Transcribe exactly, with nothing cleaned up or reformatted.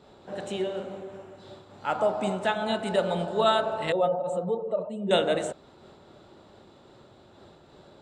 kecil atau pincangnya tidak membuat hewan tersebut tertinggal dari